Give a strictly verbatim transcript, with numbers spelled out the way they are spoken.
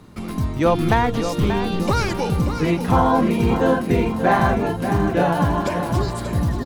Your Majesty, they call me the Big Barracuda.